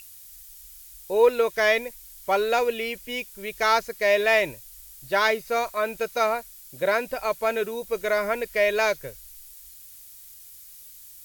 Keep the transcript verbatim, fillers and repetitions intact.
ओ लोकनि पल्लव लिपिक विकास कयलनि, जाहिसँ अन्ततः ग्रन्थ अपन रूप ग्रहण कयलक।